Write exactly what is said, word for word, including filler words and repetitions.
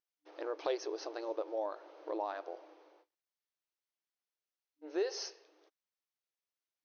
and replace it with something a little bit more reliable. This